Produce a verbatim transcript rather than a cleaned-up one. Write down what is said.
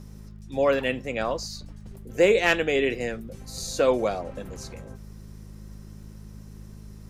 more than anything else. They animated him so well in this game.